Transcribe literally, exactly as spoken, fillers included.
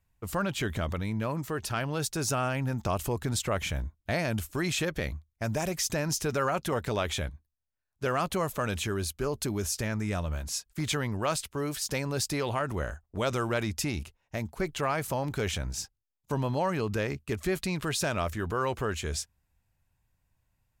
The furniture company known for timeless design and thoughtful construction and free shipping, and that extends to their outdoor collection. Their outdoor furniture is built to withstand the elements, featuring rust-proof stainless steel hardware, weather-ready teak, and quick-dry foam cushions. For Memorial Day, get fifteen percent off your Burrow purchase